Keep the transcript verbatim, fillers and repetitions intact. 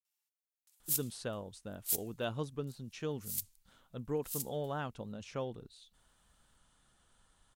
themselves, therefore, with their husbands and children, and brought them all out on their shoulders.